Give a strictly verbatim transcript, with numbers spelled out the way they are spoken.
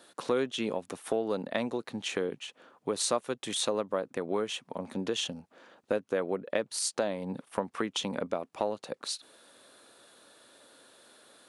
clergy of the fallen Anglican Church were suffered to celebrate their worship on condition that they would abstain from preaching about politics.